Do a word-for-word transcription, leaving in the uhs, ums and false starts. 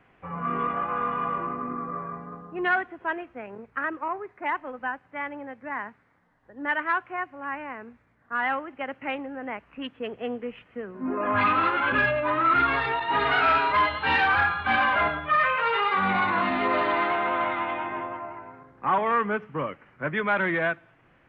You know, it's a funny thing. I'm always careful about standing in a dress. But no matter how careful I am, I always get a pain in the neck teaching English, too. Our Miss Brooks. Have you met her yet?